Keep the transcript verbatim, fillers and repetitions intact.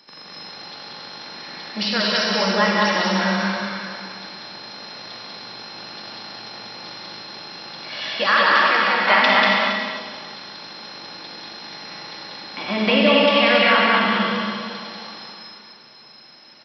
I'm sure it's more like that somewhere. Yeah, I don't care about that. And they don't care about me.